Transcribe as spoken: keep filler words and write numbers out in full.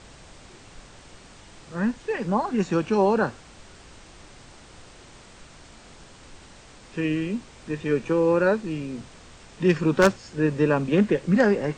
Sí, no, dieciocho horas. Sí, dieciocho horas y disfrutas de, del ambiente. Mira,